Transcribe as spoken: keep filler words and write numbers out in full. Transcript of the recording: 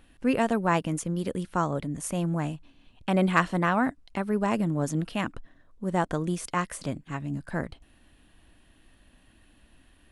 Three other wagons immediately followed in the same way, and in half an hour every wagon was in camp, without the least accident having occurred.